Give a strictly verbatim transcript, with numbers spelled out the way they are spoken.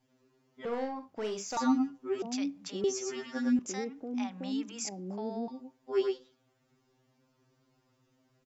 Lo Kway Song, Richard James Rivington, and Mavis Khoo Oei.